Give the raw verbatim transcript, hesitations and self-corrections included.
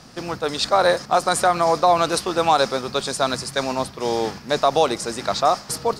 E multă mișcare, asta înseamnă o daună destul de mare pentru tot ce înseamnă sistemul nostru metabolic, să zic așa. Sportul